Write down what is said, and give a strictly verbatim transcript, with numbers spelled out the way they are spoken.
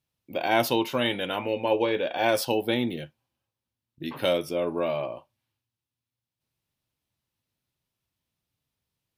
the asshole train, and I'm on my way to Assholevania because uh, uh